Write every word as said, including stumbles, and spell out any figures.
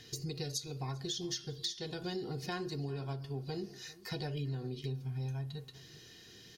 ist mit der slowakischen Schriftstellerin und Fernsehmoderatorin Katarina Michel verheiratet.